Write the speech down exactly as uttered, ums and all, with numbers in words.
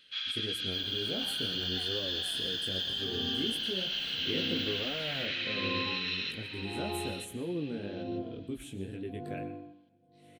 интересная организация, она называлась «Театр живого действия», и это была э, организация, основанная бывшими ролевиками.